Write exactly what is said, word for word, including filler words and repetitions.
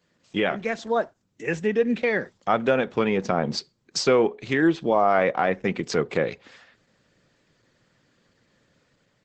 Yeah. And guess what? Disney didn't care. I've done it plenty of times. So here's why I think it's okay.